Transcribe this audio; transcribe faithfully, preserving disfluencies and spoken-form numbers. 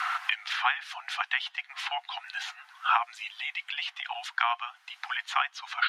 Im Fall von verdächtigen Vorkommnissen haben Sie lediglich die Aufgabe, die Polizei zu verständigen.